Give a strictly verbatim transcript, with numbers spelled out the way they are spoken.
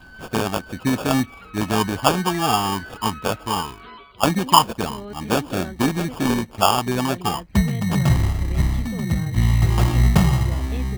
Instead of execution, you're going to be hung the walls of death row. I'm your top gun, and this is B B C Caribbean Report.